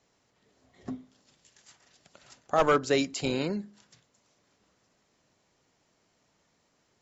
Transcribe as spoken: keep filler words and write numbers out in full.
Proverbs eighteen.